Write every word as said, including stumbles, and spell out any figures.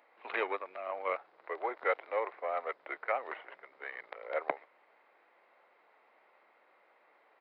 deal with them now, uh, but we've got to notify them that uh, Congress is convened, uh, Admiral.